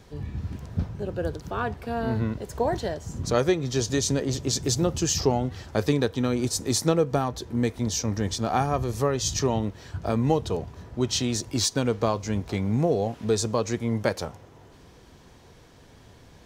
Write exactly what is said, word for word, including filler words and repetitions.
A little bit of the vodka. Mm-hmm. It's gorgeous. So I think it's just this, you know, it's, it's, it's not too strong. I think that, you know, it's, it's not about making strong drinks. You know, I have a very strong uh, motto, which is, it's not about drinking more, but it's about drinking better.